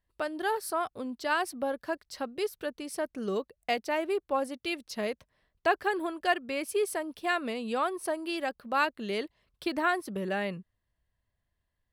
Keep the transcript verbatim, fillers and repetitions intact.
पन्द्रह सँ उनचास बरखक छब्बीस प्रतिशत लोक एचआईवी पॉजिटिव छथि तखन हुनकर बेसी सङ्ख्यामे यौन सङ्गी रखबाक लेल खिधांस भेलनि।